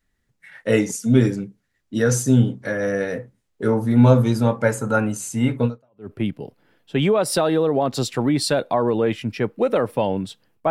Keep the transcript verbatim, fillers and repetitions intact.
É isso mesmo. E assim, é, eu vi uma vez uma peça da Nissi, quando Other people. So U S Cellular wants us to reset our relationship with our phones